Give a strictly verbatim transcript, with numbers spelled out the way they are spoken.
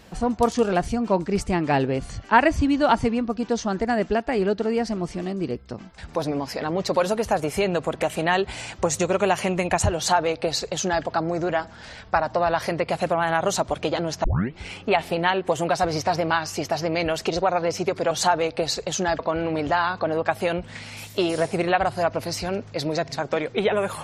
Por su relación con Cristian Gálvez. Ha recibido hace bien poquito su Antena de Plata y el otro día se emocionó en directo. Pues me emociona mucho, por eso que estás diciendo, porque al final, pues yo creo que la gente en casa lo sabe, que es, es una época muy dura para toda la gente que hace programa de La Rosa, porque ya no está. Y al final, pues nunca sabes si estás de más, si estás de menos, quieres guardar de sitio, pero sabe que es, es una época con humildad, con educación, y recibir el abrazo de la profesión es muy satisfactorio. Y ya lo dejo.